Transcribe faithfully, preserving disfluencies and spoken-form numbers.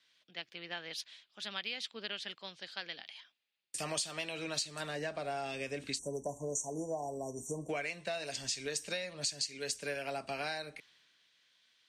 de actividades. José María Escudero es el concejal del área. Estamos a menos de una semana ya para que dé el pistoletazo de salida a la edición cuarenta de la San Silvestre, una San Silvestre de Galapagar